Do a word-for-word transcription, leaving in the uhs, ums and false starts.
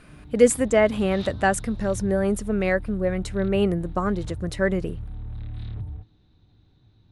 It is the dead hand that thus compels millions of American women to remain in the bondage of maternity.